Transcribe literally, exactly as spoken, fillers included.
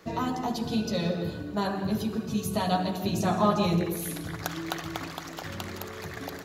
Ad educator, ma'am, if you could please stand up and face our audience.